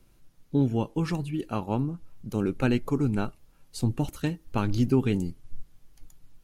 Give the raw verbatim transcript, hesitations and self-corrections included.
On voit aujourd'hui à Rome, dans le palais Colonna, son portrait par Guido Reni.